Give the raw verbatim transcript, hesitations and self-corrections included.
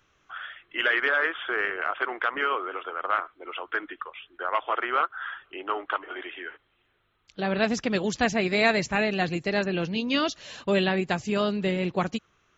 Y la idea es eh, hacer un cambio de los de verdad, de los auténticos, de abajo arriba y no un cambio dirigido. La verdad es que me gusta esa idea de estar en las literas de los niños o en la habitación del cuartito